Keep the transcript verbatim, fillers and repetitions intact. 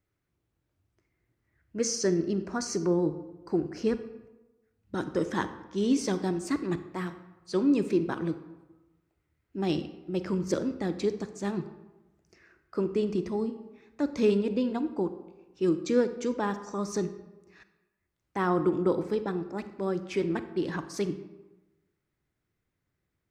Mission Impossible, khủng khiếp. Bọn tội phạm ký dao găm sát mặt tao, giống như phim bạo lực. Mày, mày không giỡn tao chứ tặc răng. Không tin thì thôi, tao thề như đinh đóng cột, hiểu chưa chú ba Clausen? Tao đụng độ với băng Black Boy chuyên bắt đĩa học sinh.